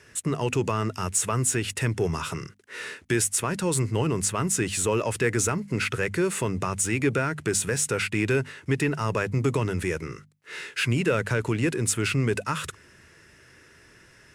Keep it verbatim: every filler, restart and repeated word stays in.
Autobahn A zwanzig Tempo machen. Bis zweitausendneunundzwanzig soll auf der gesamten Strecke von Bad Segeberg bis Westerstede mit den Arbeiten begonnen werden. Schnieder kalkuliert inzwischen mit acht